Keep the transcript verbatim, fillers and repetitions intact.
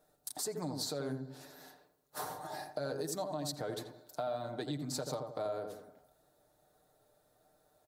Signals, so uh, it's not nice code, um, but you can set up uh,